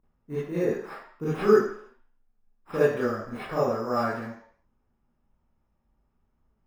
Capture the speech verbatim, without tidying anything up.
It is the truth, said Durham, his color rising.